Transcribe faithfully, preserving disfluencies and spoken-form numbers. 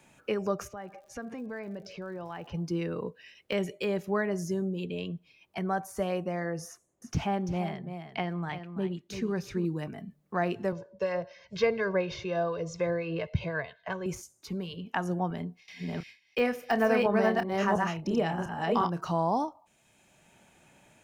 it looks like something very material I can do is if we're at a Zoom meeting and let's say there's ten, ten men, men and like and maybe like two maybe or three two. women, right? The the gender ratio is very apparent, at least to me as a woman. You know, if another Wait, woman has an idea on the call,